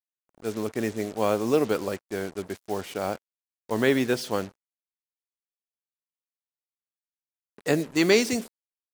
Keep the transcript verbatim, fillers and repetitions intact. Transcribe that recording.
Doesn't look anything, well, a little bit like the, the before shot. Or maybe this one. And the amazing